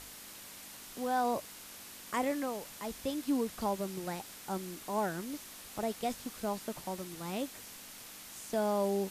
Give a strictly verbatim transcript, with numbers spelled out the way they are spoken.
Well, I don't know. I think you would call them le- um arms, but I guess you could also call them legs. So